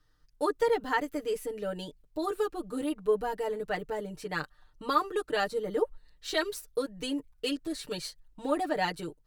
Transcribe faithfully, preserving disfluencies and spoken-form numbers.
ఉత్తర భారతదేశంలోని పూర్వపు ఘురిడ్ భూభాగాలను పరిపాలించిన మామ్లుక్ రాజులలో షమ్స్ ఉద్ దిన్ ఇల్తుట్మిష్ మూడవ రాజు.